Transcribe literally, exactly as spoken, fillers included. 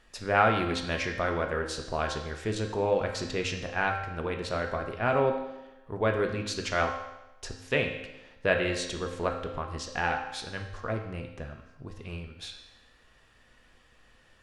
Its value is measured by whether it supplies a mere physical excitation to act in the way desired by the adult, or whether it leads the child to think, that is, to reflect upon his acts and impregnate them with aims.